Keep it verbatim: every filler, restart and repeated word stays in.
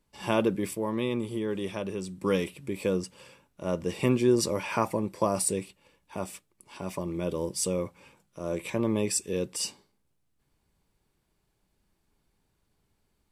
had it before me, and he already had his break because uh, the hinges are half on plastic, half half on metal. So uh, it kind of makes it